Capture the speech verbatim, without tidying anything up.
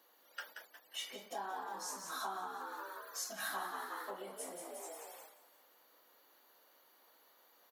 שקטה, שמחה, שמחה, חולצת.